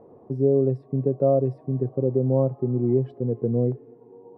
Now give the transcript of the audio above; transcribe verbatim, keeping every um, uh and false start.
Dumnezeule, Sfinte tare, Sfinte fără de moarte, miluiește-ne pe noi.